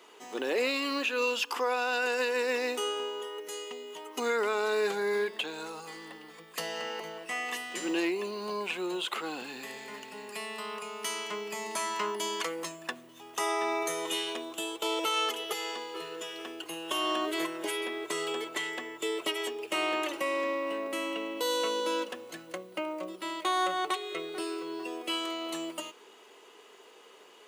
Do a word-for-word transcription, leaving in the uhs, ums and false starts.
When angels cry, where I heard tell, even angels cry.